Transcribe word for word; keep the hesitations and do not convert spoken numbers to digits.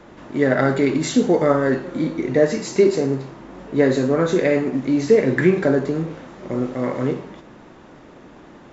ya okay is she hold uh it does it states any ya it's a brown shoe and is there a green colour thing on uh on it